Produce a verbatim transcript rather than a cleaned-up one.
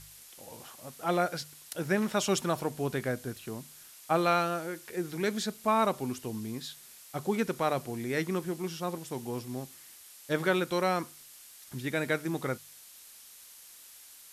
Αλλά δεν θα σώσει την ανθρωπότητα ή κάτι τέτοιο. Αλλά δουλεύει σε πάρα πολλούς τομείς. Ακούγεται πάρα πολύ. Έγινε ο πιο πλούσιος άνθρωπος στον κόσμο. Έβγαλε τώρα. Βγήκανε κάτι δημοκρατία.